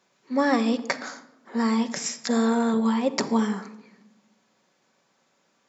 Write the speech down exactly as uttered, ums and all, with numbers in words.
Mike likes the white one.